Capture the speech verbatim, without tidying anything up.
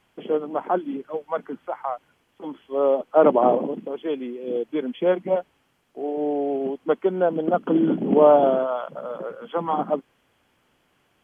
مشهد محلي أو مركز صحة صنف أربعة استعجالي بير مشارقة، وتمكنا من نقل وجمع